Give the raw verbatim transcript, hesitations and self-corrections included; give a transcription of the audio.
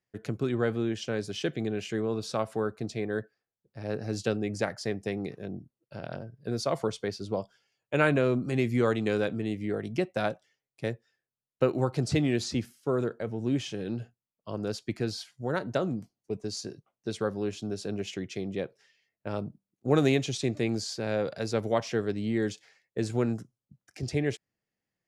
completely revolutionized the shipping industry. Well, the software container ha has done the exact same thing in, uh, in the software space as well. And I know many of you already know that, many of you already get that, okay? But we're continuing to see further evolution on this because we're not done with this, this revolution, this industry change yet. Um, one of the interesting things, uh, as I've watched over the years, is when containers